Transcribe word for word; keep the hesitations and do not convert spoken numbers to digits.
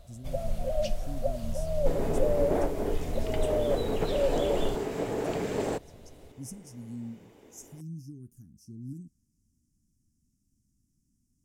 Essentially, you change your accounts, your link